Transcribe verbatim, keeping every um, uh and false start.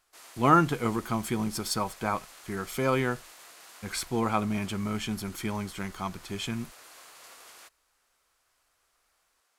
Learn to overcome feelings of self-doubt, fear of failure. Explore how to manage emotions and feelings during competition.